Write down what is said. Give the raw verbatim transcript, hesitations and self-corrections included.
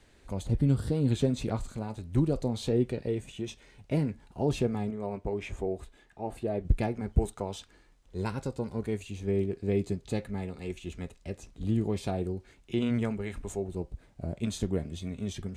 Heb je nog geen recensie achtergelaten? Doe dat dan zeker eventjes. En als jij mij nu al een poosje volgt, of jij bekijkt mijn podcast, laat dat dan ook eventjes weten. Tag mij dan eventjes met at Leroy Seidel in jouw bericht bijvoorbeeld op uh, Instagram. Dus in de Instagram